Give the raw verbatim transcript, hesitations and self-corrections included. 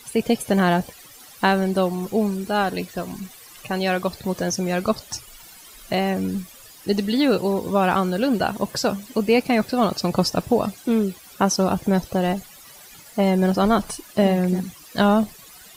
Så i texten här att även de onda liksom kan göra gott mot den som gör gott. Um, det blir ju att vara annorlunda också. Och det kan ju också vara något som kostar på. Mm. Alltså att möta det eh, med något annat. Um, ja.